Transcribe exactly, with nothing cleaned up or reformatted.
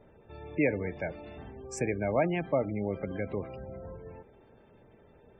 Первый этап – соревнования по огневой подготовке.